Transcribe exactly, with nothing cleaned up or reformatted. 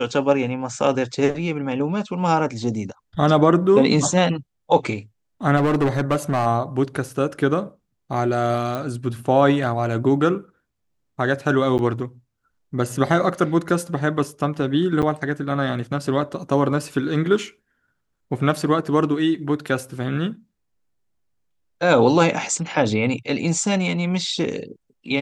تعتبر يعني مصادر ثرية بالمعلومات والمهارات الجديدة. انا برضو فالإنسان أوكي. انا برضو بحب اسمع بودكاستات كده على سبوتيفاي او على جوجل، حاجات حلوة قوي برضو. بس بحب اكتر بودكاست بحب استمتع بيه اللي هو الحاجات اللي انا يعني في نفس الوقت اطور نفسي في الانجليش، وفي نفس الوقت برضو ايه بودكاست، فاهمني؟ آه والله أحسن حاجة، يعني الإنسان يعني مش يعني